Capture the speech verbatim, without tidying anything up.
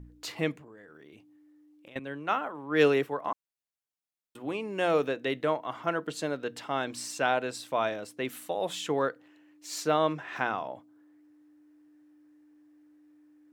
temporary. And they're not really, if we're honest, we know that they don't one hundred percent of the time satisfy us. They fall short somehow.